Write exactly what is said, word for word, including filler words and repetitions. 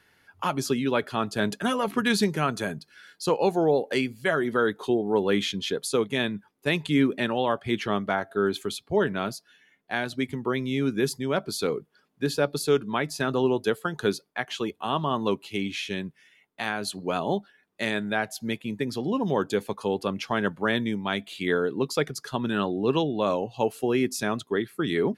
Obviously, you like content, and I love producing content. So overall, a very, very cool relationship. So again, thank you and all our Patreon backers for supporting us as we can bring you this new episode. This episode might sound a little different because actually I'm on location as well, and that's making things a little more difficult. I'm trying a brand new mic here. It looks like it's coming in a little low. Hopefully, it sounds great for you.